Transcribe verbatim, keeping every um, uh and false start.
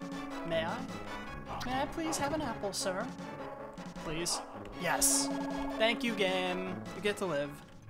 May I? May I please have an apple, sir? Please. Yes. Thank you, game. You get to live.